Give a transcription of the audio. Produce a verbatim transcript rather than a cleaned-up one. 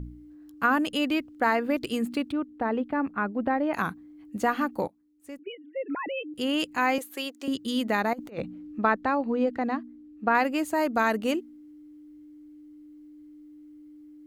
ᱟᱱᱮᱰᱮᱰ private institute ᱛᱟᱞᱤᱠᱟᱢ ᱟᱹᱜᱩ ᱫᱟᱲᱮᱭᱟᱜᱼᱟ ᱡᱟᱦᱟᱠᱚ ᱥᱮᱪᱮᱫ ᱥᱮᱨᱢᱟᱨᱮ ᱮ ᱟᱭ ᱥᱤ ᱴᱤ ᱤ ᱫᱟᱨᱟᱭᱛᱮ ᱵᱟᱛᱟᱣ ᱦᱩᱭ ᱟᱠᱟᱱᱟ ᱵᱟᱨᱜᱮᱥᱟᱭ ᱵᱟᱨᱜᱮᱞ